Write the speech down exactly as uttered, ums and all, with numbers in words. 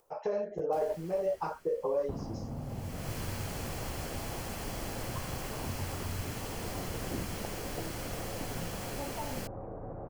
I tend to like many active oases.